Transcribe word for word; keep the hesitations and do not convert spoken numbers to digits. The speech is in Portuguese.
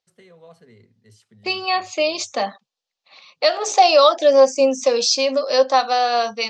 Eu gosto de, desse tipo de... Sim, assista. Eu não sei outros assim do seu estilo. Eu tava vendo